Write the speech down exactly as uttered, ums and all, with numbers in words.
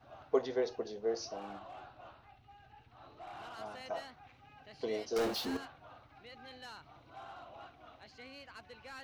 Por diversão, por diversão. Ah, tá. Clientes antigos.